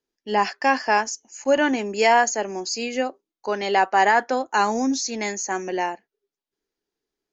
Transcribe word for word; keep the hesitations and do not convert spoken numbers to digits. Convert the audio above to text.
Las cajas fueron enviadas a Hermosillo con el aparato aún sin ensamblar.